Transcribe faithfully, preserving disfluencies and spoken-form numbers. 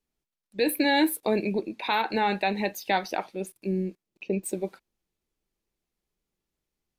Business und einen guten Partner und dann hätte ich, glaube ich, auch Lust, ein Kind zu bekommen.